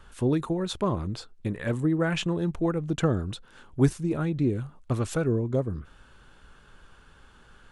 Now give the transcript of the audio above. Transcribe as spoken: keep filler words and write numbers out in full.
fully corresponds, in every rational import of the terms, with the idea of a federal government.